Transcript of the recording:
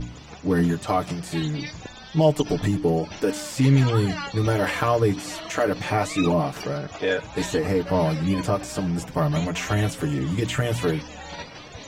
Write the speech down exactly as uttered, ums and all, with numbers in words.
where you're talking to multiple people that seemingly, no matter how they try to pass you off, right? Yeah. They say, hey, Paul, you need to talk to someone in this department. I'm going to transfer you. You get transferred.